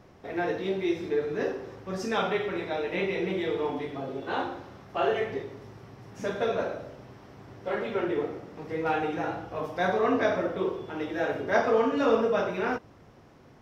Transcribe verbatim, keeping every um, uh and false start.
ஏன்னா அது டிஎன்பிஎஸ்சில இருந்து ஒரு சின்ன அப்டேட் பண்ணிருக்காங்க. டேட் என்னைக்கு வரும் அப்படின்னு பாத்தீங்கன்னா பதினெட்டு செப்டம்பர் டுவெண்ட்டி டுவெண்ட்டி ஒன். ஓகேங்களா? அன்னைக்கு தான் பேப்பர் ஒன் பேப்பர் டூ அன்னைக்கு தான் இருக்கு. பேப்பர் ஒன்ல வந்து பாத்தீங்கன்னா